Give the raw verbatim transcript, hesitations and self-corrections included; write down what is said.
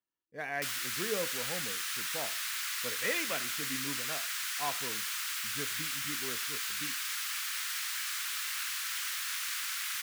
Yeah, I agree Oklahoma should fall. But if anybody should be moving up off of just beating people they're supposed to beat.